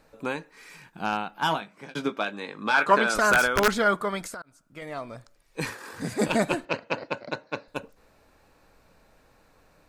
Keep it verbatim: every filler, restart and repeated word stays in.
Uh, ale každopádne Marta Comic Sans, Sarov... používajú Comic Sans, geniálne.